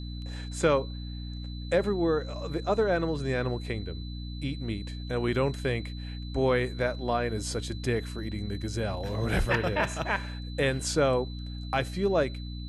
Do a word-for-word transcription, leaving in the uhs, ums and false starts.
So everywhere, the other animals in the animal kingdom eat meat, and we don't think, boy, that lion is such a dick for eating the gazelle or whatever it is. And so I feel like